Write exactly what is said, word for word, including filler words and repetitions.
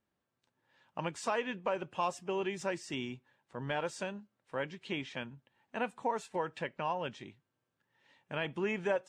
I'm excited by the possibilities I see for medicine, for education, and of course for technology. And I believe that